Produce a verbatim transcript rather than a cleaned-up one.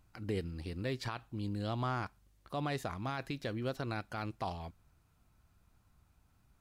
เด่นเห็นได้ชัดมีเนื้อมากก็ไม่สามารถที่จะวิวัฒนาการต่อ